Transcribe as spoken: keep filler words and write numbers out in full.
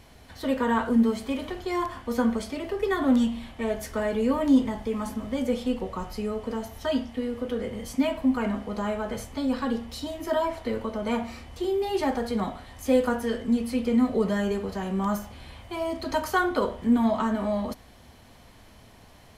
それから運動している時やお散歩している時などに、えー、使えるようになっていますので、ぜひご活用ください。ということでですね、今回のお題はですね、やはりティーンズライフということで、ティーンネイジャーたちの生活についてのお題でございます。えー、っとたくさんとのあの